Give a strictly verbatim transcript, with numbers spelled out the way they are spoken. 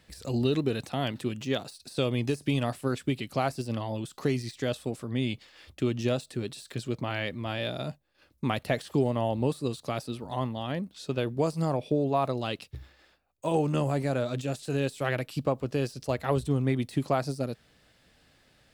takes a little bit of time to adjust. So, I mean, this being our first week of classes and all, it was crazy stressful for me to adjust to it just because with my, my, uh, my tech school and all, most of those classes were online. So there was not a whole lot of like, oh no, I got to adjust to this or I got to keep up with this. It's like I was doing maybe two classes at a